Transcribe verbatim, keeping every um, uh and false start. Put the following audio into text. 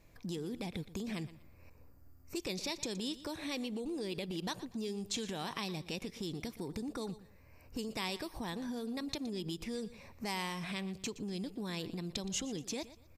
giữ đã được tiến hành. Phía cảnh sát cho biết có hai mươi bốn người đã bị bắt nhưng chưa rõ ai là kẻ thực hiện các vụ tấn công. Hiện tại có khoảng hơn năm trăm người bị thương và hàng chục người nước ngoài nằm trong số người chết.